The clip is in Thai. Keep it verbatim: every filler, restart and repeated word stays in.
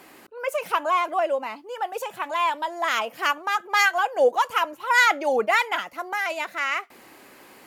ไม่ใช่ครั้งแรกด้วยรู้ไหมนี่มันไม่ใช่ครั้งแรกมันหลายครั้งมากๆแล้วหนูก็ทำพลาดอยู่ด้านหนาทำไมอะคะ